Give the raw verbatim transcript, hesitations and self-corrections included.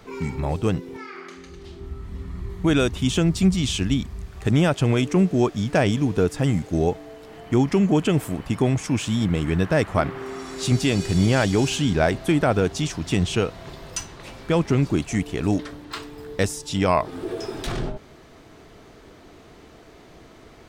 与矛盾。为了提升经济实力，肯尼亚成为中国“一带一路”的参与国，由中国政府提供数十亿美元的贷款，兴建肯尼亚有史以来最大的基础建设——标准轨距铁路 （S G R）。